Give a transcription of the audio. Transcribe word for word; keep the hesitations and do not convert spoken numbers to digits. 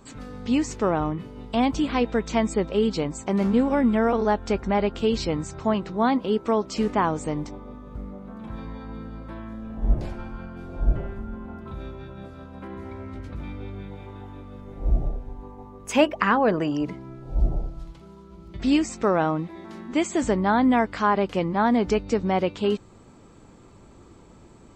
buspirone, antihypertensive agents and the newer neuroleptic medications. one April two thousand. Take our lead. Buspirone. This is a non-narcotic and non-addictive medication